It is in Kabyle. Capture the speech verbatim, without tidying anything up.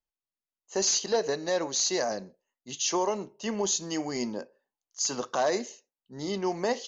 Tasekla d annar wessiɛen, yeččuren d timussniwin d tselqayt n yinumak